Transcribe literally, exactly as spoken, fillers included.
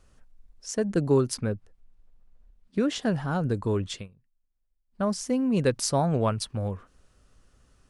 Said the goldsmith, "You shall have the gold chain. Now sing me that song once more."